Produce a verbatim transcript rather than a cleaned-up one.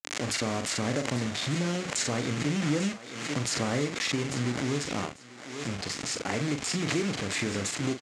Und zwar zwei davon in China, zwei in Indien und zwei stehen in den U S A. Und das ist eigentlich ziemlich wenig dafür, dass